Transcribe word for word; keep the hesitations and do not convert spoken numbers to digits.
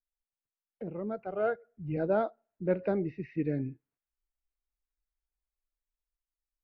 Erromatarrak jada bertan bizi ziren.